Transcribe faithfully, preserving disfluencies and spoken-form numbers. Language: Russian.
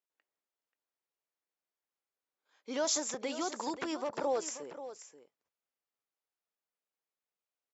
Леша задает глупые вопросы.